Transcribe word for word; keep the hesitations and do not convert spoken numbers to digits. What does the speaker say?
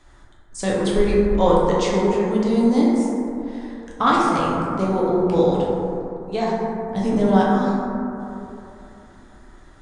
So it was really odd that children were doing this. I think they were all bored. Yeah, I think they were like, oh,